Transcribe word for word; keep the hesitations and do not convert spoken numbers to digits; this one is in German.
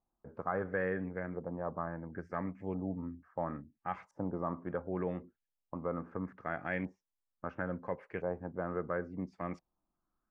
drei Wellen wären wir dann ja bei einem Gesamtvolumen von achtzehn Gesamtwiederholungen und bei einem fünf drei eins, mal schnell im Kopf gerechnet, wären wir bei siebenundzwanzig